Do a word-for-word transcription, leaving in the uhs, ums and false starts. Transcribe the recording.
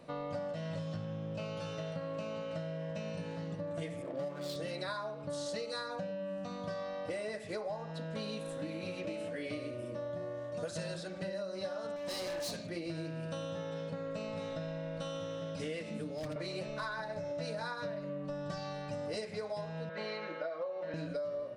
If you want to sing out, sing out. If you want to be free, be free. 'Cause there's a million things to be. If you want to be high, be high. If you want to be low, be low.